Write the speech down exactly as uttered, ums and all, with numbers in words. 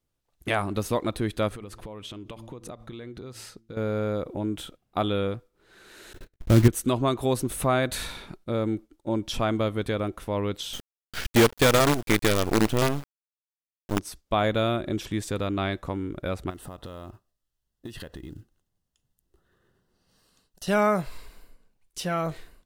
Ja, und das sorgt natürlich dafür, dass Quaritch dann doch kurz abgelenkt ist äh, und alle, dann gibt es nochmal einen großen Fight ähm, und scheinbar wird ja dann Quaritch, stirbt ja dann, geht ja dann unter und Spider entschließt ja dann, nein, komm, er ist mein Vater, ich rette ihn. Tja, tja.